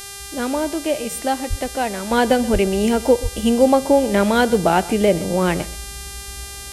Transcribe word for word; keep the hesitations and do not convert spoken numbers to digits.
ނަމާދުގެ އިސްލާޙަށްޓަކާ ނަމާދަށް ހުރި މީހަކު ހިނގުމަކުން ނަމާދު ބާތިލެއް ނުވާނެ